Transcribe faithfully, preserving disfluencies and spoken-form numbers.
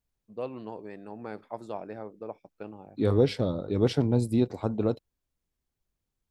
يفضلوا ان هو ان هم يحافظوا عليها ويفضلوا حاطينها يعني. يا باشا يا باشا الناس ديت لحد دلوقتي